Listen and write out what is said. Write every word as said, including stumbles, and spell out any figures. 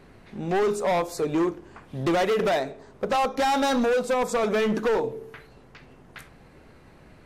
moles of solute divided by, बताओ क्या मैं मोल्स ऑफ सॉल्वेंट को